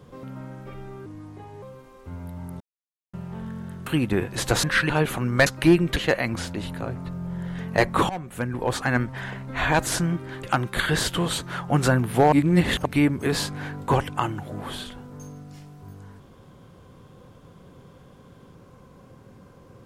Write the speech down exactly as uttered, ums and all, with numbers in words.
Friede ist das Entschließung von Menschen gegenteiliger Ängstlichkeit. Er kommt, wenn du aus einem Herzen an Christus und sein Wort nicht gegeben ist, Gott anrufst.